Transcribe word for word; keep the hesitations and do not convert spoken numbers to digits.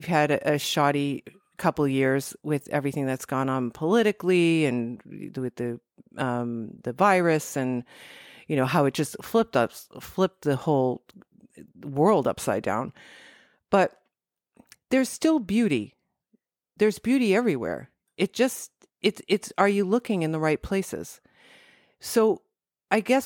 we've had a, a shoddy couple years with everything that's gone on politically and with the um, the virus, and you know how it just flipped up, flipped the whole world upside down. But there's still beauty. There's beauty everywhere. It just it's it's are you looking in the right places? So I guess